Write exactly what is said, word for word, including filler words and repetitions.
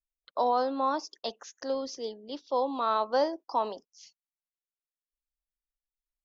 almost exclusively for Marvel Comics.